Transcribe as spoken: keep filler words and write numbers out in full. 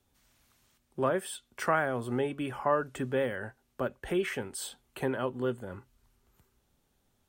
Life's trials may be hard to bear, but patience can outlive them.